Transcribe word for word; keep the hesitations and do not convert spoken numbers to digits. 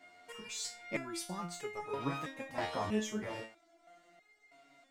in response to the horrific attack on Israel.